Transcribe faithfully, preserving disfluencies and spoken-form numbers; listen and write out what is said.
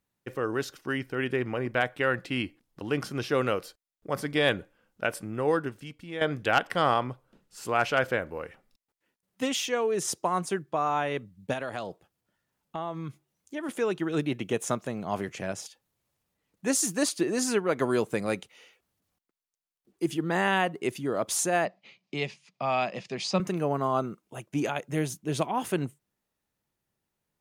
for a risk-free thirty-day money-back guarantee. The link's in the show notes. Once again, that's nordvpn.com slash ifanboy. This show is sponsored by BetterHelp. Um, you ever feel like you really need to get something off your chest? This is this this is a, like a real thing. Like, if you're mad, if you're upset, if uh, if there's something going on, like the uh, there's there's often